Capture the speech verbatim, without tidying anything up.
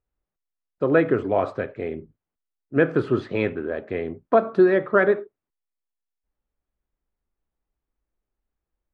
The Lakers lost that game. Memphis was handed that game. But to their credit,